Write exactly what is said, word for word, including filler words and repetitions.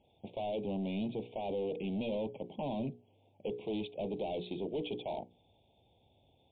Five the remains of Father Emil Capon, a priest of the Diocese of Wichita.